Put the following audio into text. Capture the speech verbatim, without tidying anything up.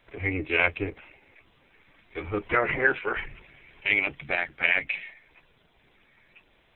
the hanging jacket. Got a hook down here for hanging up the backpack.